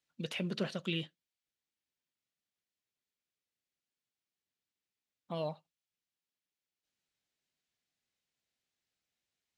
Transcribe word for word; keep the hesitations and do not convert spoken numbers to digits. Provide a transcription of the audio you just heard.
بتحب تروح تاكل إيه؟ آه.